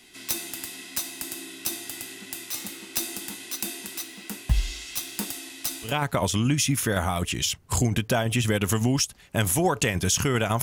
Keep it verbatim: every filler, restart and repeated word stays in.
Braken als luciferhoutjes. Groentetuintjes werden verwoest en voortenten scheurden aan